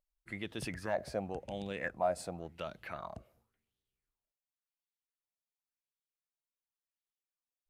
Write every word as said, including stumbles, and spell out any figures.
You can get this exact symbol only at my symbol dot com.